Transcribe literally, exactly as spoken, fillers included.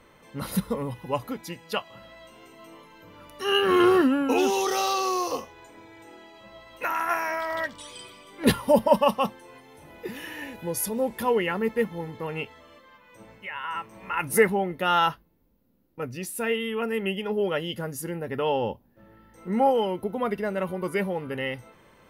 なんだ枠ちっちゃ。おーらーもうその顔やめて、本当に。いやー、まあ、ゼフォンか。まあ、実際はね、右の方がいい感じするんだけど、もう、ここまで来たんならほんとゼフォンでね、